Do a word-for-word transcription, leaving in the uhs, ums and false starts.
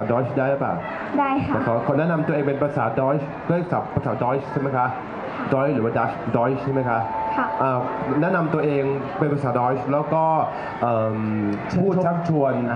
ดอยช์ได้หรือเปล่าได้ค่ะขอขอแนะนำตัวเองเป็นภาษาดอยช์เรียกศัพท์ภาษาดอยช์ใช่ไหมคะดอยหรือว่าดัชดอยช์ใช่ไหมคะค่ะแนะนำตัวเองเป็นภาษาดอยช์แล้วก็พูดชักชวน